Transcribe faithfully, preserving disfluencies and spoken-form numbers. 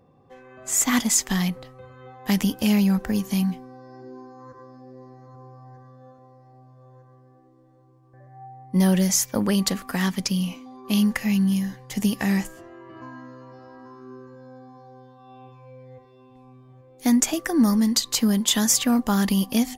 satisfied by the air you're breathing. Notice the weight of gravity anchoring you to the earth. And take a moment to adjust your body if